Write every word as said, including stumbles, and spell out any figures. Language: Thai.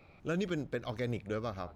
แล้วนี่เป็นเป็นออร์แกนิกด้วยป่ะครับ